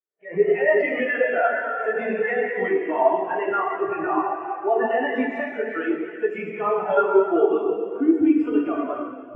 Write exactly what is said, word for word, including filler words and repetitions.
His energy minister says he's against wind farms and enough is enough, while the energy secretary says he's gung-ho for them. Who speaks for the government?